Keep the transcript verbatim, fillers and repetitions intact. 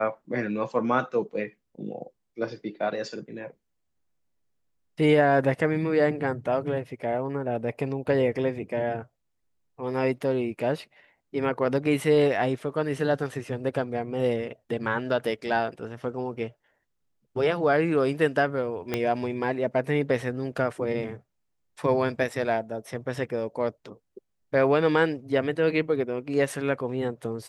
en el nuevo formato, pues como clasificar y hacer dinero. Sí, la verdad es que a mí me hubiera encantado clasificar a una, la verdad es que nunca llegué a clasificar a una Victory Cash. Y me acuerdo que hice, ahí fue cuando hice la transición de cambiarme de, de mando a teclado. Entonces fue como que voy a jugar y lo voy a intentar, pero me iba muy mal. Y aparte mi P C nunca fue, fue buen P C, la verdad, siempre se quedó corto. Pero bueno, man, ya me tengo que ir porque tengo que ir a hacer la comida, entonces.